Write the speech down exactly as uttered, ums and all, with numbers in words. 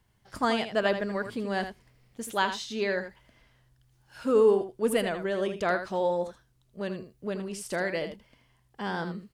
client that I've been working with this last year who was in a really dark hole when when we started. Um,